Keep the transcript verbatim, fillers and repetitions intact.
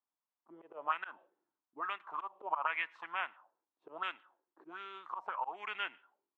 합니다만은 물론 그것도 말하겠지만 저는 그것을 어우르는